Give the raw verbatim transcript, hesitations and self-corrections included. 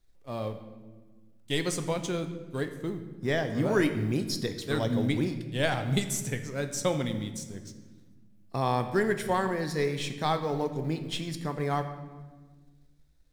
uh, gave us a bunch of great food. Yeah, you right. were eating meat sticks for They're like a meat, week. Yeah, meat sticks. I had so many meat sticks. Uh, Greenridge Farm is a Chicago local meat and cheese company op-